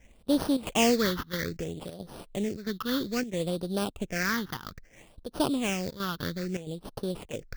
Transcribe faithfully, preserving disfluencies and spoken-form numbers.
This is always very dangerous, and it was a great wonder they did not take their eyes out, but somehow or other they managed to escape.